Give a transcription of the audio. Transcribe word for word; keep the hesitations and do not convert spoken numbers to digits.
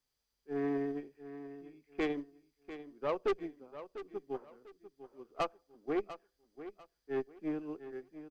uh, he came, came without a visa, without a border, was asked to wait, wait uh, till uh,